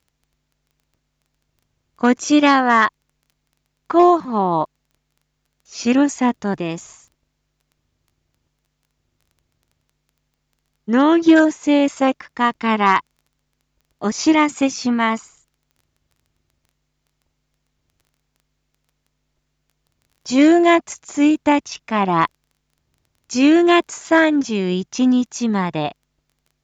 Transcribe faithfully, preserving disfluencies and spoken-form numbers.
こちらは広報城里です。農業政策課からお知らせします。じゅうがつついたちからじゅうがつさんじゅういちにちまで